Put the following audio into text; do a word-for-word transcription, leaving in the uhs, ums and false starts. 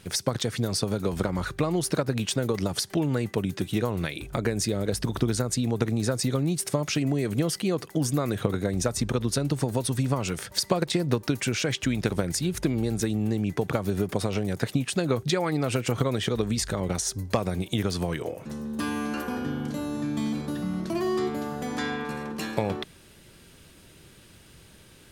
wsparcia finansowego w ramach planu strategicznego dla wspólnej polityki rolnej. Agencja Restrukturyzacji i Modernizacji Rolnictwa przyjmuje wnioski od uznanych organizacji producentów owoców i warzyw. Wsparcie dotyczy sześciu interwencji, w tym między innymi poprawy wyposażenia technicznego, działań na rzecz ochrony środowiska oraz badań i rozwoju. Od